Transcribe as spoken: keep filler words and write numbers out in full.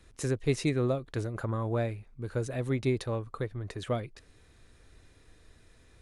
'Tis a pity the luck doesn't come our way, because every detail of equipment is right.